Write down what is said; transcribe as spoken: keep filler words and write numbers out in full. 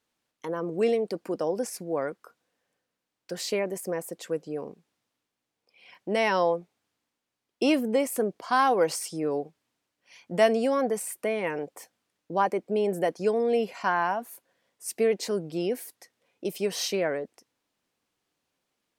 And I'm willing to put all this work to share this message with you. Now, if this empowers you, then you understand what it means that you only have spiritual gift if you share it.